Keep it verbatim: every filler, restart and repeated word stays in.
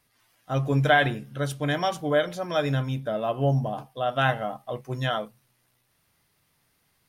Al contrari, responem als governs amb la dinamita, la bomba, la daga, el punyal.